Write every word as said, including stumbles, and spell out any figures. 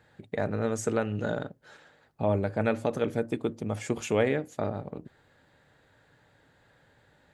يعني انا مثلا آه، هقول لك، انا الفتره اللي فاتت دي كنت مفشوخ شويه، ف